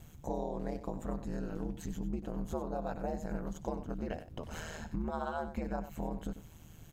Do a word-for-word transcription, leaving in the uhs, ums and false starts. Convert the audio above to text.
nei confronti della Luzzi, subito non solo da Varese nello scontro diretto, ma anche da Alfonso